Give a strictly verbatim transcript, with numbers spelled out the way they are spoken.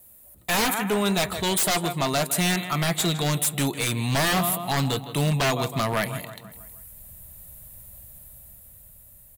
After doing that close up with my left hand, I'm actually going to do a muff on the tumba with my right hand.